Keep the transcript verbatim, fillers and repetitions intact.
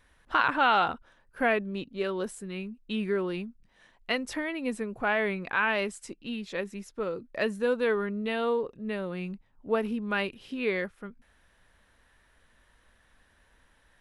Ha ha! Cried Mitya, listening eagerly, and turning his inquiring eyes to each as he spoke, as though there were no knowing what he might hear from